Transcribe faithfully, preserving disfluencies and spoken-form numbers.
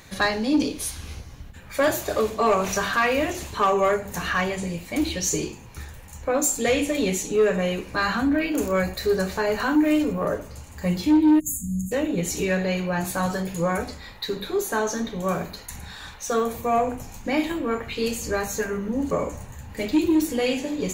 five minutes. First of all, the higher the power, the higher the efficiency. Pulse laser is usually one hundred watt to the five hundred watt. Continuous laser is usually one thousand watt to two thousand watt. So for metal workpiece rust removal, continuous laser is